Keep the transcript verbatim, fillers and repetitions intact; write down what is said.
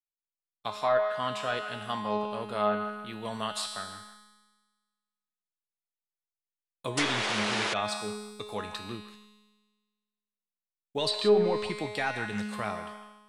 A heart contrite and humbled, O God, you will not spurn. A reading from the Holy Gospel according to Luke. While still more people gathered in the crowd,